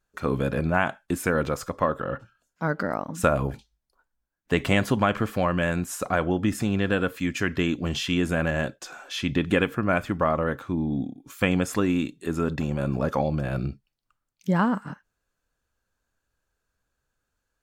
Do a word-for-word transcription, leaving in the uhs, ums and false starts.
COVID, and that is Sarah Jessica Parker. Our girl. So they canceled my performance. I will be seeing it at a future date when she is in it. She did get it from Matthew Broderick, who famously is a demon like all men. Yeah.